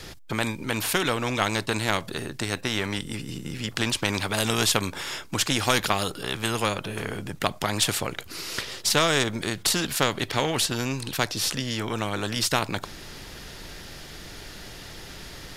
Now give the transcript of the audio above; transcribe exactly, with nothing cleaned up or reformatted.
Så man, man føler jo nogle gange, at den her, det her D M i, i, i blindsmagning har været noget, som måske i høj grad vedrørt øh, branchefolk. Så øh, tid for et par år siden, faktisk lige under eller lige starten af